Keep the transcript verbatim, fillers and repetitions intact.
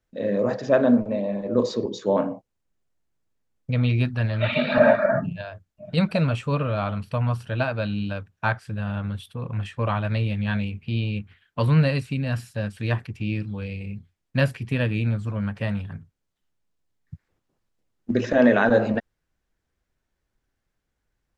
آه، رحت فعلا آه، الأقصر وأسوان. جميل جدا المكان ده. يمكن مشهور على مستوى مصر، لا بل بالعكس ده مشتو- مشهور عالميا يعني. في أظن لقيت في ناس سياح كتير وناس كتيرة جايين يزوروا المكان يعني. بالفعل العدد هناك